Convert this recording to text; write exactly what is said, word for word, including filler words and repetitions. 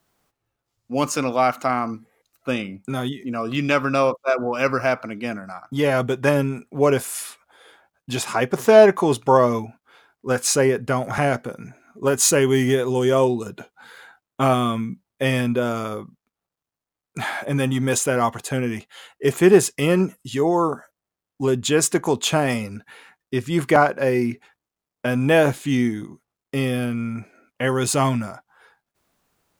once in a lifetime thing. No, you, you know, you never know if that will ever happen again or not. Yeah, but then what if, just hypotheticals, bro, let's say it don't happen. Let's say we get Loyola'd, um, and uh, and then you miss that opportunity. If it is in your logistical chain, if you've got a a nephew in Arizona